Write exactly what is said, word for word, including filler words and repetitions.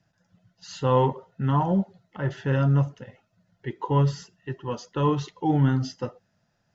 So now I fear nothing, because it was those omens that